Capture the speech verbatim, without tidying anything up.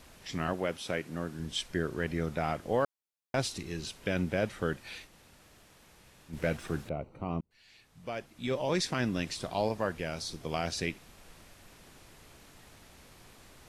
on our website, northern spirit radio dot org. Our guest is Ben Bedford, bedford dot com. But you'll always find links to all of our guests at the last eight